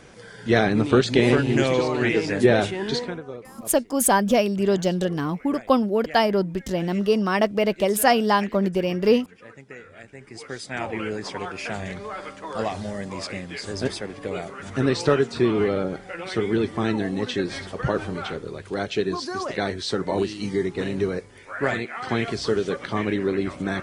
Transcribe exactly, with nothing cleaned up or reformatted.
Yeah, in the first game, no yeah, just kind of a Sakku ಸಾಧ್ಯ ಇಲ್ದಿರೋ ಜನರನ್ನ ಹುಡುಕೊಂಡು ಓಡ್ತಾ ಇರೋದ್ ಬಿಟ್ರೆ ನಮ್ಗೇನ್ ಮಾಡಕ್ ಬೇರೆ ಕೆಲಸ ಇಲ್ಲ ಅನ್ಕೊಂಡಿದ್ದೀರೇನ್ರಿ? I think his personality really started to shine a lot more in these games as they started to go out. And they started to uh, sort of really find their niches apart from each other. Like Ratchet is, is the guy who's sort of always eager to get into it. Right. Clank is sort of the comedy relief Mac